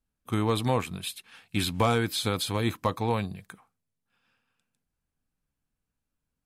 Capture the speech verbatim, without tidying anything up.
возможность избавиться от своих поклонников.